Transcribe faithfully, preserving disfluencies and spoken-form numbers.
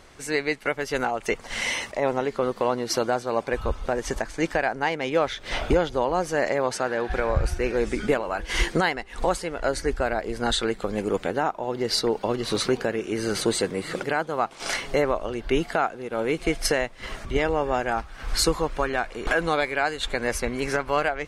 Svi biti profesionalci. Evo, na likovnu koloniju se odazvalo preko dvadesetak slikara. Naime, još, još dolaze. Evo, sada je upravo stigao i Bjelovar. Naime, osim slikara iz naše likovne grupe, da, ovdje su, ovdje su slikari iz susjednih gradova. Evo, Lipika, Virovitice, Bjelovara, Suhopolja i Nove Gradiške, ne smijem njih zaboraviti.